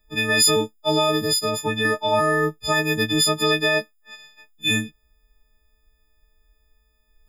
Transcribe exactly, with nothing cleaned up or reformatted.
Anyway, so a lot of this stuff when you are planning to do something like that, you